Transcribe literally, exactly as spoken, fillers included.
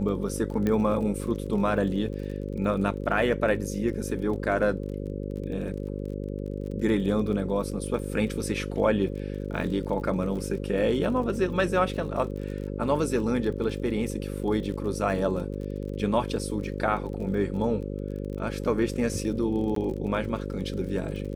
você comer uma, um fruto do mar ali na, na praia paradisíaca, você vê o cara é, grelhando o negócio na sua frente, você escolhe ali qual camarão você quer. E a Nova Zelândia, mas eu acho que a, a Nova Zelândia, pela experiência que foi de cruzar ela de norte a sul de carro com o meu irmão, acho que talvez tenha sido o, o mais marcante da viagem.